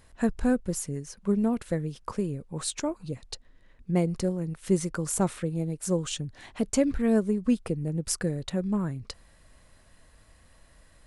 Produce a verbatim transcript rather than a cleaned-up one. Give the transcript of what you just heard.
Her purposes were not very clear or strong yet. Mental and physical suffering and exhaustion had temporarily weakened and obscured her mind.